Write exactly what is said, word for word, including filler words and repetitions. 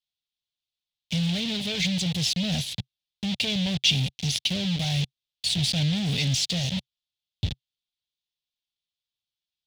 In later versions of this myth, Ukemochi is killed by Susanoo instead.